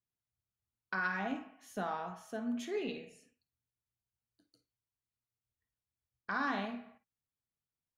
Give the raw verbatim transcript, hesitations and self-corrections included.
I saw some trees. I